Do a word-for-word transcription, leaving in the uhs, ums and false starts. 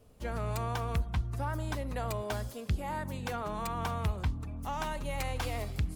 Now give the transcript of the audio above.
For me to know I can carry on. Oh yeah, yeah.